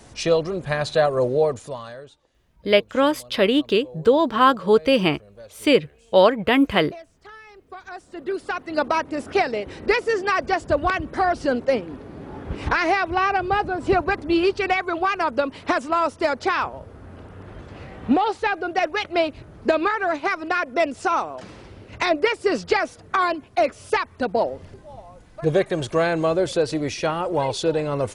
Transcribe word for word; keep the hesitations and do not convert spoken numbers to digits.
Children passed out reward flyers. Lacrosse छड़ी के दो भाग होते हैं, सिर और डंठल। Us to do something about this killing. This is not just a one person thing. I have a lot of mothers here with me. Each and every one of them has lost their child. Most of them that with me, the murder have not been solved. And this is just unacceptable. The victim's grandmother says he was shot while sitting on the